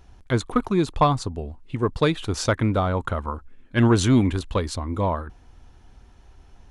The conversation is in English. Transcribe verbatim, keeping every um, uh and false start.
As quickly as possible, he replaced the second dial cover and resumed his place on guard.